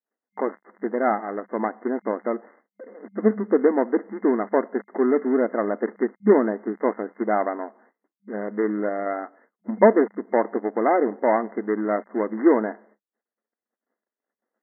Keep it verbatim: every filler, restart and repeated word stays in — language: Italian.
cosa succederà alla sua macchina social. Soprattutto abbiamo avvertito una forte scollatura tra la percezione che i social ci davano eh, del, un po' del supporto popolare, un po' anche della sua visione